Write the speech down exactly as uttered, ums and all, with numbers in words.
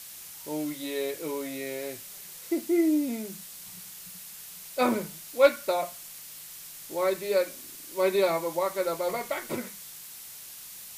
Oh yeah, oh yeah. Oh, what the? Why did I, why did I have a walk out of my back?